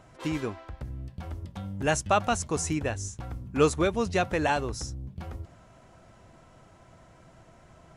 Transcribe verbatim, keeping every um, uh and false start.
Tido. Las papas cocidas. Los huevos ya pelados.